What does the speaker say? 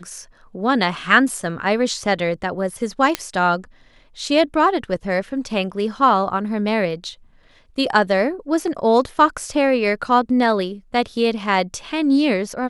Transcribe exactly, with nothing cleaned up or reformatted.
One a handsome Irish setter that was his wife's dog. She had brought it with her from Tangley Hall on her marriage. The other was an old fox terrier called Nellie that he had had ten years or